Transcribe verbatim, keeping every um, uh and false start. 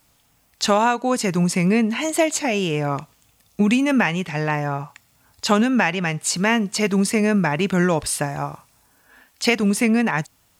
저하고 제 동생은 한 살 차이예요. 우리는 많이 달라요. 저는 말이 많지만 제 동생은 말이 별로 없어요. 제 동생은 아주